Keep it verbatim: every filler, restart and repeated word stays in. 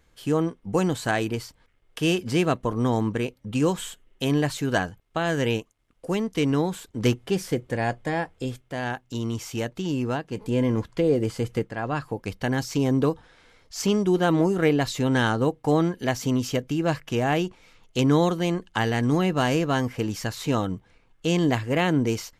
región Buenos Aires, que lleva por nombre Dios en la ciudad. Padre, cuéntenos de qué se trata esta iniciativa que tienen ustedes, este trabajo que están haciendo, sin duda muy relacionado con las iniciativas que hay en orden a la nueva evangelización en las grandes